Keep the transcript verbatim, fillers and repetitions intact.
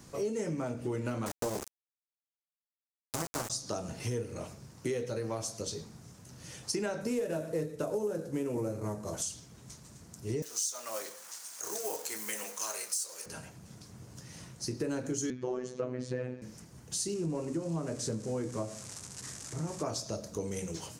enemmän kuin nämä. Rakastan, Herra, Pietari vastasi. Sinä tiedät, että olet minulle rakas. Ja Jeesus sanoi, ruoki minun karitsoitani. Sitten hän kysyi toistamiseen, Simon Johanneksen poika, rakastatko minua?